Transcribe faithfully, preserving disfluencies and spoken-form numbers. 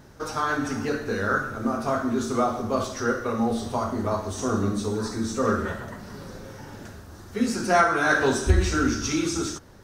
Time to get there. I'm not talking just about the bus trip, but I'm also talking about the sermon, so let's get started. Feast of Tabernacles pictures Jesus